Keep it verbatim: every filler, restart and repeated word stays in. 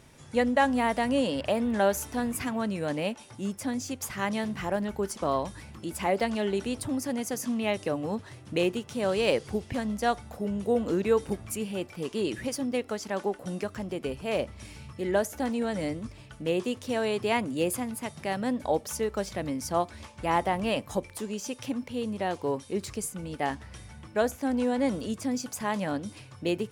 연방 야당이 앤 러스턴 상원의원의 이천십사 년 발언을 꼬집어 이 자유당 연립이 총선에서 승리할 경우 메디케어의 보편적 공공의료 복지 혜택이 훼손될 것이라고 공격한 데 대해 이 러스턴 의원은 메디케어에 대한 예산 삭감은 없을 것이라면서 야당의 겁주기식 캠페인이라고 일축했습니다. 러스턴 의원은 이천십사 년 메디케어